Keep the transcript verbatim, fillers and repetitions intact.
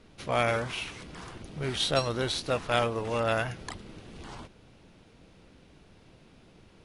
fires. Move some of this stuff out of the way.